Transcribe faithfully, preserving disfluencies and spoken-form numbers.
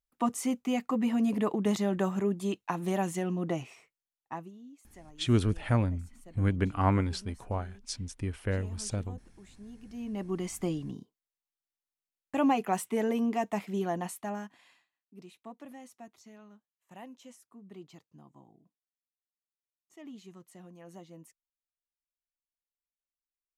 She was with Helen, who had been ominously quiet since the affair was settled. Pro Michaela Stirlinga ta chvíle nastala, když poprvé spatřil Francesku Bridgertonovou. Celý život se honil za ženským.